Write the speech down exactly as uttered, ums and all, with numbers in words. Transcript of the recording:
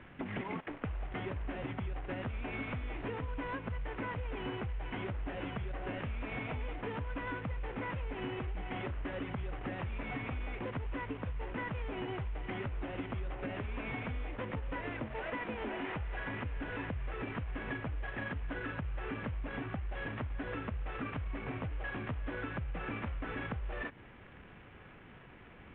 Via série, via série. Via série, via série. Via série, via série. Via série, via série.